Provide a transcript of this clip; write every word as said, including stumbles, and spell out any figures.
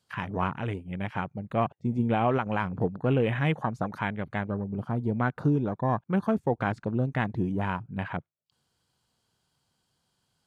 ขายวะอะไรอย่างเงี้ยนะครับมันก็จริงๆแล้วหลังๆผมก็เลยให้ความสำคัญกับการประเมินมูลค่าเยอะมากขึ้นแล้วก็ไม่ค่อยโฟกัสกับเรื่องการถือยาวนะครับ